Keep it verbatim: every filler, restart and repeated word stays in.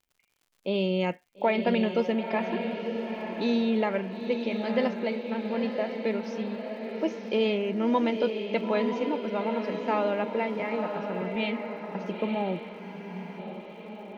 eh, a cuarenta minutos de mi casa y la verdad de que no es de las playas más bonitas, pero sí, pues eh, en un momento te puedes decir, no, pues vámonos el sábado a la playa y la pasamos bien, así como